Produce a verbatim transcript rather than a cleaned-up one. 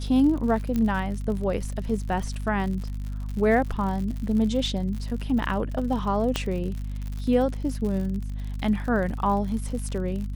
king recognized the voice of his best friend, whereupon the magician took him out of the hollow tree, healed his wounds, and heard all his history.